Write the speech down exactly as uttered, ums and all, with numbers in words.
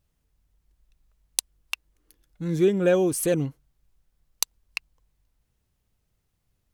Nzwing leo senu